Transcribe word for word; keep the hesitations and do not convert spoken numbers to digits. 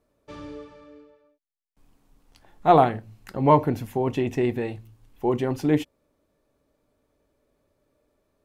Hello and welcome to four G T V, four G on Solutions.